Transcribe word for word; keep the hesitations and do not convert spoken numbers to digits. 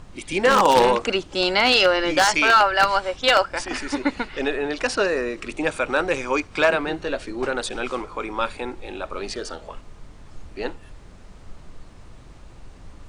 ¿Cristina o...? Cristina y bueno, y ya sí. Después hablamos de Gioja. Sí, sí, sí. En el, en el caso de Cristina Fernández es hoy claramente la figura nacional con mejor imagen en la provincia de San Juan. ¿Bien?